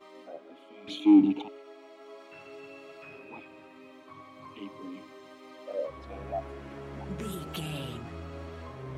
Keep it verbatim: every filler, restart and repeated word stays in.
food and B game.